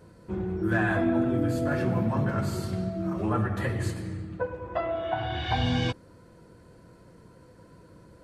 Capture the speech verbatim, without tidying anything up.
that only the special among us uh, will ever taste.